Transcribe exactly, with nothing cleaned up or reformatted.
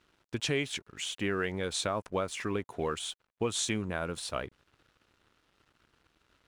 The chaser, steering a southwesterly course, was soon out of sight.